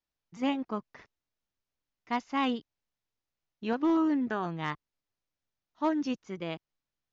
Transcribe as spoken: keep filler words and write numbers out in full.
全国火災予防運動が本日で